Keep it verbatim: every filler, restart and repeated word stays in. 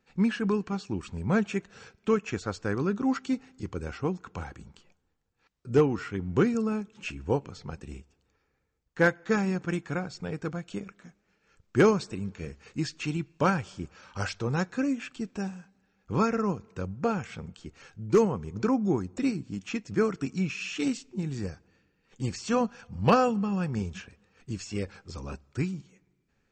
Миша был послушный мальчик, тотчас оставил игрушки и подошел к папеньке. Да уж и было чего посмотреть. Какая прекрасная табакерка! Пестренькая, из черепахи, а что на крышке-то? Ворота, башенки, домик, другой, третий, четвертый, и счесть нельзя. И все мало-мало меньше, и все золотые.